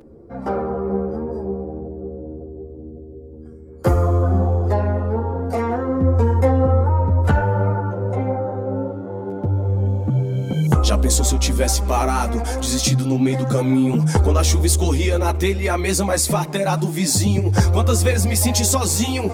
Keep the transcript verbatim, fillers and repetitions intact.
Já pensou se eu tivesse parado, desistido no meio do caminho? Quando a chuva escorria na telha e a mesa mais farta era do vizinho. Quantas vezes me senti sozinho,